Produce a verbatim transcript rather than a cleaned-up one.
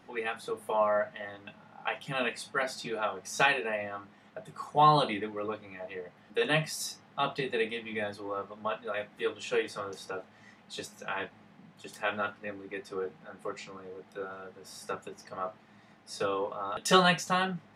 what we have so far, and I cannot express to you how excited I am at the quality that we're looking at here. The next update that I give you guys will have a much, I'll be able to show you some of this stuff. It's just I just have not been able to get to it, unfortunately, with uh, this stuff that's come up. So uh, until next time.